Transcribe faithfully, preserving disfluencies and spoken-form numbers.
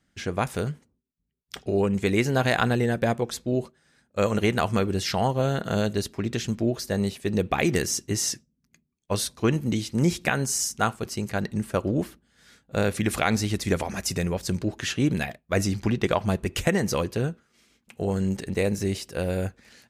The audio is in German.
Waffe. Und wir lesen nachher Annalena Baerbocks Buch äh, und reden auch mal über das Genre äh, des politischen Buchs, denn ich finde, beides ist aus Gründen, die ich nicht ganz nachvollziehen kann, in Verruf. Äh, viele fragen sich jetzt wieder, warum hat sie denn überhaupt so ein Buch geschrieben? Naja, weil sich ein Politiker auch mal bekennen sollte. Und in der Hinsicht äh,